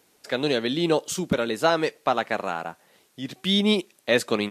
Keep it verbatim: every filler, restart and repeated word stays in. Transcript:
Scandoni Avellino supera l'esame, palla Carrara. Irpini escono in